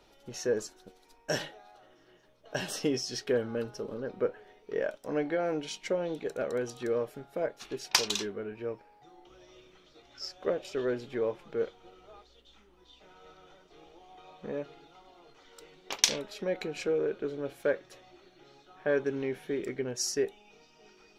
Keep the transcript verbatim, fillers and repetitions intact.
he says, as he's just going mental on it. But yeah, I'm going to go and just try and get that residue off. In fact, this will probably do a better job. Scratch the residue off a bit. Yeah. Now just making sure that it doesn't affect how the new feet are going to sit